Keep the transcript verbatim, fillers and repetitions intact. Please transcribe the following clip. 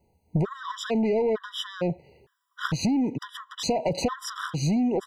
N B O gezien, hetzelfde gezien of